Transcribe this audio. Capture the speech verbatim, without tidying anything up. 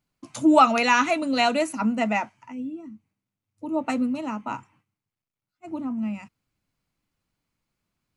ถ่วงเวลาให้มึงแล้วด้วยซ้ำแต่แบบไอ้เหี้ยกูโทรไปมึงไม่รับอะให้กูทำไงอะ